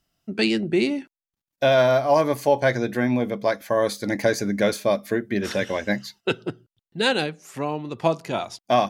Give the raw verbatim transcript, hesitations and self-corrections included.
B and B? Uh, I'll have a four-pack of the Dreamweaver Black Forest and a case of the Ghost Fart Fruit Beer to take away, thanks. no, no, from the podcast. Oh,